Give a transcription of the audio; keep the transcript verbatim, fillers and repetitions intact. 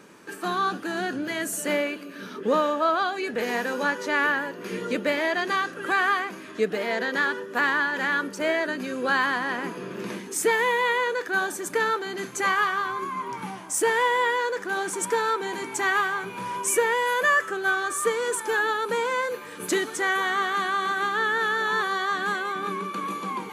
For goodness sake, whoa, you better watch out. You better not cry. You better not pout. I'm telling you why. Santa Claus is coming to town. Santa Claus is coming to town. Santa Claus is coming to town.